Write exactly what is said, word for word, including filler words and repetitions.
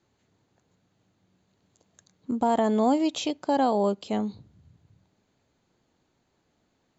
барановичи караоке